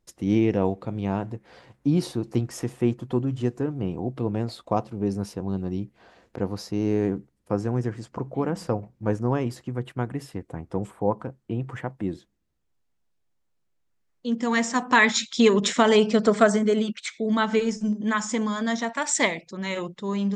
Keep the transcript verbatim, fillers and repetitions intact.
esteira ou caminhada. Isso tem que ser feito todo dia também, ou pelo menos quatro vezes na semana ali, para você fazer um exercício pro coração. Mas não é isso que vai te emagrecer, tá? Então foca em puxar peso. Então, essa parte que eu te falei que eu tô fazendo elíptico uma vez na semana já tá certo, né? Eu tô indo